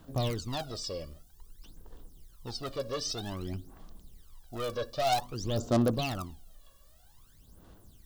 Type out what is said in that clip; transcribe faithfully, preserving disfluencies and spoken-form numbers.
Power is not the same. Let's look at this scenario, where the top is less than the bottom.